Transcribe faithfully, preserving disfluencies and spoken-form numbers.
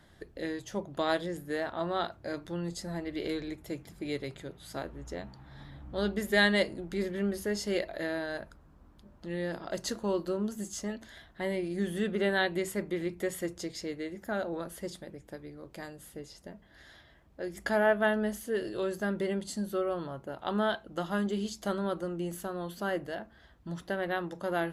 e, çok barizdi ama e, bunun için hani bir evlilik teklifi gerekiyordu sadece. Onu biz yani birbirimize şey e, e, açık olduğumuz için hani yüzüğü bile neredeyse birlikte seçecek şey dedik ama seçmedik, tabii ki o kendisi seçti. E, Karar vermesi o yüzden benim için zor olmadı. Ama daha önce hiç tanımadığım bir insan olsaydı muhtemelen bu kadar